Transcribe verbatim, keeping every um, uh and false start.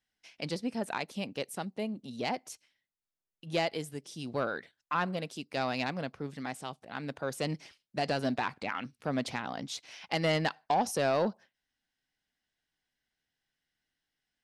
And just because I can't get something yet, yet is the key word. I'm going to keep going. And I'm going to prove to myself that I'm the person that doesn't back down from a challenge. And then also